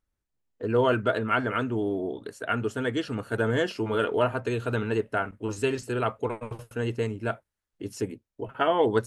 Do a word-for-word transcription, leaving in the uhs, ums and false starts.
اللي هو الب- المعلم عنده عنده سنه جيش وما خدمهاش وما- ولا حتى جه خدم النادي بتاعنا، وازاي لسه بيلعب كوره في نادي تاني؟ لا، يتسجن وحاول